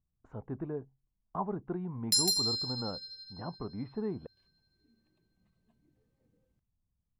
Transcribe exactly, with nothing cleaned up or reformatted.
സത്യത്തില് അവർ ഇത്രയും മികവ് പുലർത്തുമെന്ന് ഞാൻ പ്രതീക്ഷിച്ചതേയില്ല.